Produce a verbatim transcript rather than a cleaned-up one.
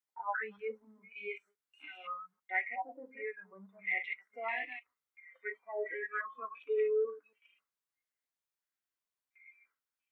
I'll be using this um, deck of the Review the Winter Magic deck, which has a bunch of two